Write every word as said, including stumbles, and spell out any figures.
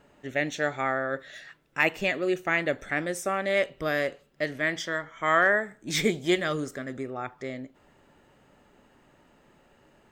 adventure horror. I can't really find a premise on it, but adventure horror, you know who's going to be locked in.